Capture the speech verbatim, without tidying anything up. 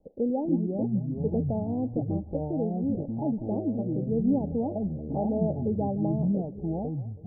Eliane Guillaume, doctorante en sociologie à l'U Q A M, donc bienvenue à toi. On a également